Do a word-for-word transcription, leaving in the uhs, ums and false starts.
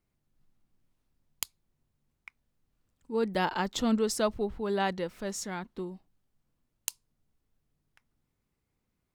Woda atsyɔ̃ɖoseƒoƒo la ɖe fesreato.